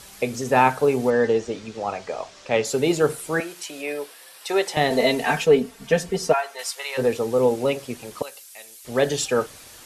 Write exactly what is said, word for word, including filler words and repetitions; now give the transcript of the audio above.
exactly where it is that you want to go. Okay, so these are free to you to attend, and actually just beside this video there's a little link you can click and register